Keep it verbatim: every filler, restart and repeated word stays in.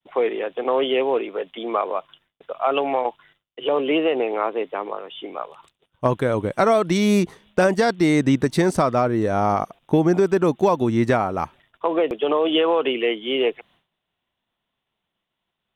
ဖွဲ့တွေကကျွန်တော်ရဲဘော်တွေပဲတီးမှာပါအားလုံးပေါင်းအယောက်၄၀နဲ့၅၀ကြားမှာတော့ရှိမှာပါဟုတ်ကဲ့ဟုတ်ကဲ့အဲ့တော့ဒီတန်ကြပ်တွေဒီတချင်းစာသားတွေကကိုမင်းသွေးသစ်တို့ကိုယ့်အကိုရေးကြရလားဟုတ်ကဲ့ကျွန်တော်ရဲဘော်တွေလည်းရေးတယ်